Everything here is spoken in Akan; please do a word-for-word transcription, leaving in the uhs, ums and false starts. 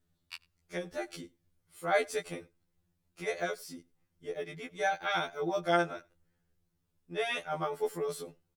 Kentucky Fried Chicken K F C yɛ adidibea a ɛwɔ Ghana ne aman foforɔ so.